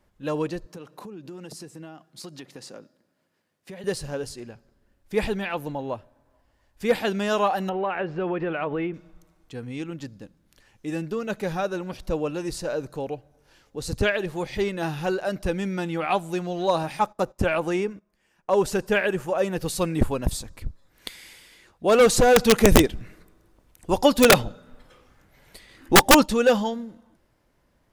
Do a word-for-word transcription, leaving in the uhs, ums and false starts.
لو وجدت الكل دون استثناء صدق تسأل. في أحد يسأل هالأسئلة؟ في أحد ما يعظم الله؟ في أحد ما يرى أن الله عز وجل عظيم؟ جميل جدا. إذن دونك هذا المحتوى الذي سأذكره، وستعرف حينها هل أنت ممن يعظم الله حق التعظيم أو ستعرف أين تصنف نفسك. ولو سألت الكثير وقلت لهم وقلت لهم